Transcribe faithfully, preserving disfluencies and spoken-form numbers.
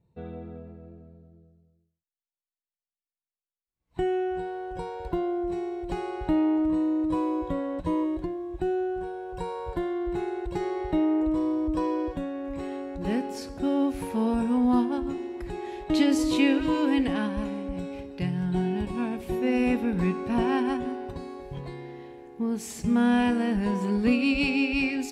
Let's go for a walk, just you and I, down our favorite path. We'll smile as the leaves